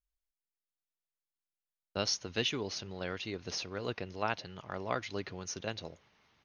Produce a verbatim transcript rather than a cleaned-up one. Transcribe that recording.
Thus the visual similarity of the Cyrillic and Latin are largely coincidental.